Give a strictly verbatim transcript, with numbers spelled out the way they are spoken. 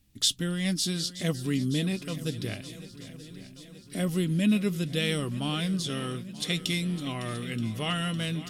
experiences every minute of the day. Every minute of the day our minds are taking our environment